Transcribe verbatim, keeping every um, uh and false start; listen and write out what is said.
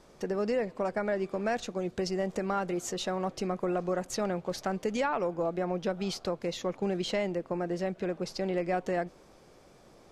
Devo dire che con la Camera di Commercio, con il Presidente Madriz, c'è un'ottima collaborazione, un costante dialogo. Abbiamo già visto che su alcune vicende, come ad esempio le questioni legate a